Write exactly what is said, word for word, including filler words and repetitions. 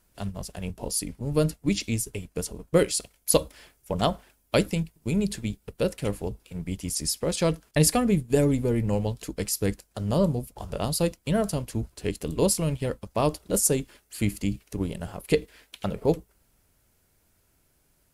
and not an impulsive movement, which is a bit of a bearish sign. So for now, I think we need to be a bit careful in B T C's price chart, and it's going to be very, very normal to expect another move on the downside in our time to take the lowest line here about, let's say, fifty-three and a half K. And I hope